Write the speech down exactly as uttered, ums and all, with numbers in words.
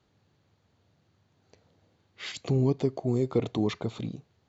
что такое картошка фри